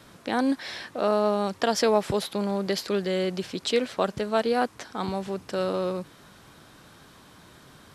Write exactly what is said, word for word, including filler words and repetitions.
pe an. Traseul a fost unul destul de dificil, foarte variat. Am avut